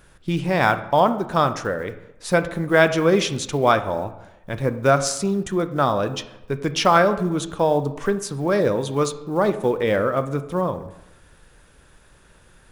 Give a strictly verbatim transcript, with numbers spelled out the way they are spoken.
He had, on the contrary, sent congratulations to Whitehall, and had thus seemed to acknowledge that the child who was called Prince of Wales was rightful heir of the throne.